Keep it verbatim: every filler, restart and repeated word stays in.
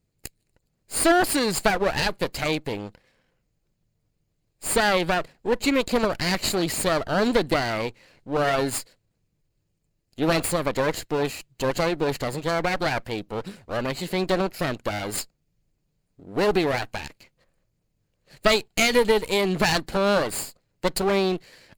Sources that were at the taping say that what Jimmy Kimmel actually said on the day was, you want to say that George Bush, George W. Bush doesn't care about black people, or it makes you think Donald Trump does. We'll be right back. They edited in that pause between